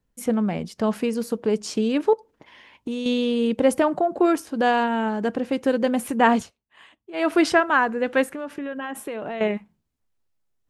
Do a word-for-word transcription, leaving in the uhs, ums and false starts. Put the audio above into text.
ensino médio. Então, eu fiz o supletivo e prestei um concurso da, da prefeitura da minha cidade. E aí eu fui chamada depois que meu filho nasceu. É.